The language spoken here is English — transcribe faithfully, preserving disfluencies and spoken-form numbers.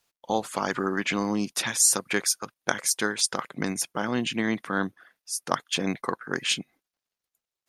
All five were originally test subjects of Baxter Stockman's bioengineering firm, StockGen Corporation.